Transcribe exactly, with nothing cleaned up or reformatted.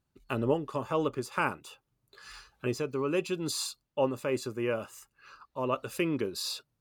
And the monk held up his hand, and he said, the religions on the face of the earth are like the fingers